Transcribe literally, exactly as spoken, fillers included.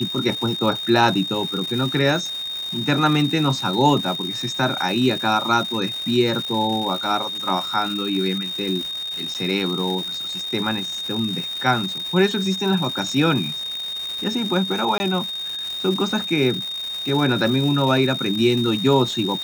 sí, porque después de todo es plata y todo, pero que no creas, internamente nos agota, porque es estar ahí a cada rato despierto, a cada rato trabajando, y obviamente el, el cerebro, nuestro sistema necesita un descanso. Por eso existen las vacaciones. Y así pues, pero bueno, son cosas que, que bueno, también uno va a ir aprendiendo. Yo sigo